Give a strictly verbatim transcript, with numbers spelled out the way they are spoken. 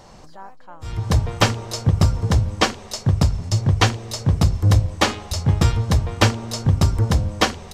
dot com.